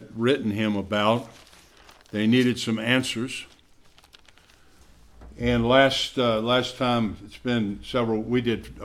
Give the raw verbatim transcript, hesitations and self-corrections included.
written him about. They needed some answers. And last uh, last time, it's been several, we did